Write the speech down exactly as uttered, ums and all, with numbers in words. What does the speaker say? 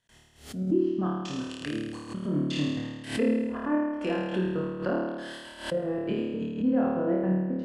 bir maçımız bir kutunun içinde ve her tiyatroda e, ilgili alanı yani